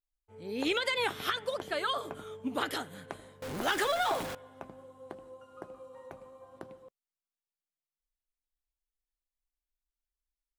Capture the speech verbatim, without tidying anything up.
いまだに反抗期かよバカ若者。